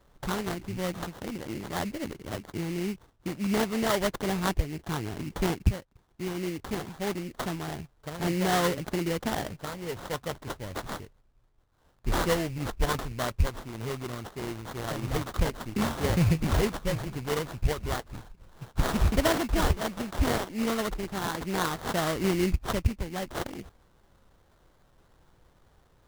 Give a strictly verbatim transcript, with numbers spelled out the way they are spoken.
kind of like people like to say that, you know, I did it, like, you know what I mean? You, you never know what's going to happen, it's kind of, you can't put, you know what I mean, you can't hold it somewhere Kanye and know it's going to be okay. Kanye will fuck up the sponsorship. The show will be sponsored by Pepsi, and he'll get on stage and say how he hates Pepsi. Yeah, he hates Pepsi because they don't support black people. But that's the point, like, you can't, you don't know what's going to come out of his mouth, so, you know what I mean, so people like things.